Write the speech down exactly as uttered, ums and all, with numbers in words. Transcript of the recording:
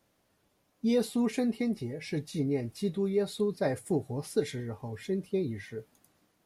耶稣升天节是纪念基督耶稣在复活四十日后升天一日。